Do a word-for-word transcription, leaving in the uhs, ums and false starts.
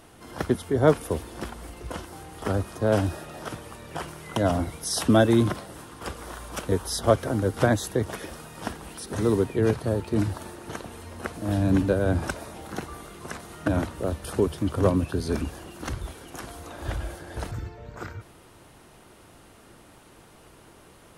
Happy to be hopeful. But uh, yeah, it's muddy, it's hot under plastic, it's a little bit irritating, and uh, yeah, about fourteen kilometers in.